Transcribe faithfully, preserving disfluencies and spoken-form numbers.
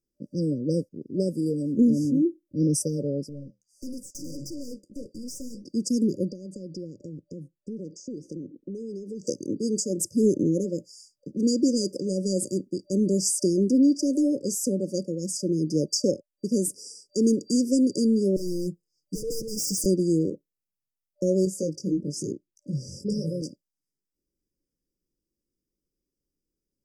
you know, love, love you in, mm-hmm. in, in a slider as well. And it's tied to, like, the, you said, you told me God's idea of, of brutal truth and knowing everything and being transparent and whatever. Maybe, like, love as understanding each other is sort of like a Western idea, too. Because, I mean, even in your, your mom used to say to you, always save ten percent. No,